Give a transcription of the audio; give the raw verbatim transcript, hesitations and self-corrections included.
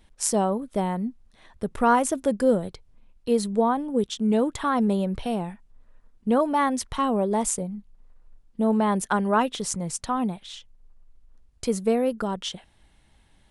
So, then, the prize of the good is one which no time may impair, no man's power lessen, no man's unrighteousness tarnish. 'Tis very godship.